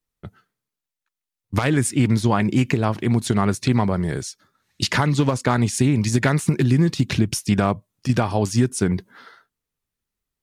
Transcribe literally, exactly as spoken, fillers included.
Weil es eben so ein ekelhaft emotionales Thema bei mir ist. Ich kann sowas gar nicht sehen. Diese ganzen Alinity-Clips, die da, die da hausiert sind.